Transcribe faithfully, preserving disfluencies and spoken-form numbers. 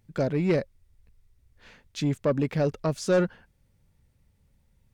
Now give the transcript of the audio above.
कर रही है। चीफ पब्लिक हेल्थ अफसर